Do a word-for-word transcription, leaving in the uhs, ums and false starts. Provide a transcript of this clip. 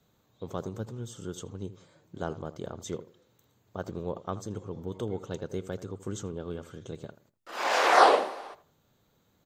fating fating sujo chomani lal mati amchio mati bungo amchin dokro boto wo khlai kate faite ko police nya go ya frit leka